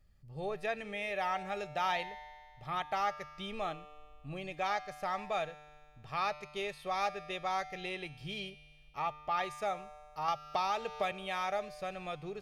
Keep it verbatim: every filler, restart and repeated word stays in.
भोजनमे रान्हल दालि, भाँटाक तीमन, मुनिगाक साम्बर, भातके स्वाद देबाक लेल घी आ पायसम आ पाल पनियारम सन मधुर